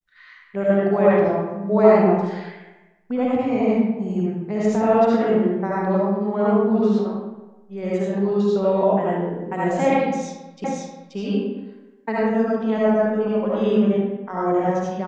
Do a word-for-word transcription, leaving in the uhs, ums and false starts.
Lo recuerdo. Bueno, mira que eh, he estado experimentando un nuevo gusto y es el gusto al- a las series, ¿sí? Antes no tenía tanto tiempo libre, ahora sí